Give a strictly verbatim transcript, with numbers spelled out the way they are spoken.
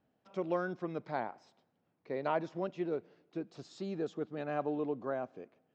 to learn from the past. Okay, and I just want you to, to, to see this with me, and I have a little graphic.